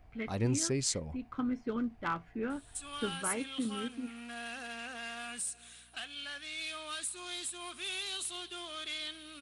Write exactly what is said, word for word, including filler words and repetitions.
plädiert so. die Kommission dafür, so weit wie möglich